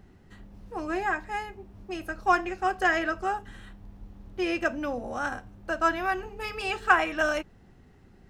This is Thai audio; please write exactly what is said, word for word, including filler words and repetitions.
หนูก็อยากให้มีสักคนที่เข้าใจแล้วก็ดีกับหนูอะแต่ตอนนี้มันไม่มีใครเลย